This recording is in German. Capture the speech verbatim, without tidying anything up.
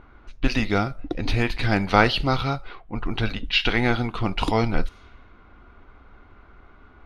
billiger, enthält keinen Weichmacher und unterliegt strengeren Kontrollen als